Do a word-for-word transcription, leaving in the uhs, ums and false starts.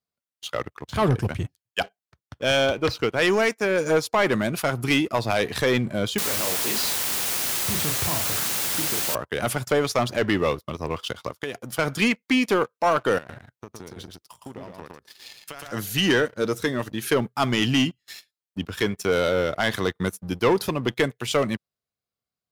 schouderklopje. Schouderklopje. Ja, uh, dat is goed. Hey, hoe heet uh, Spider-Man, vraag drie, als hij geen uh, superheld is? Peter Parker. Peter Parker. Ja, en vraag twee was trouwens Abbey Road, maar dat hadden we gezegd. Okay, ja, vraag drie, Peter Parker. Dat, dat uh, is het goede antwoord. Vraag vier, uh, dat ging over die film Amélie. Die begint uh, eigenlijk met de dood van een bekend persoon in